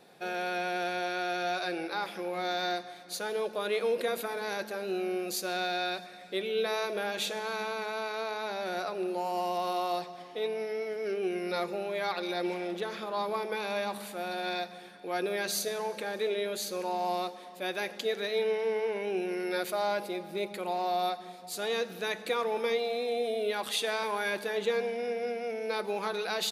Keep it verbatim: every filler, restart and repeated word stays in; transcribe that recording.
أن أحوى سنقرئك فلا تنسى إلا ما شاء الله إنه يعلم الجهر وما يخفى ونيسرك لليسرى فذكر إن نفعت الذكرى سيذكر من يخشى ويتجنبها الأشقى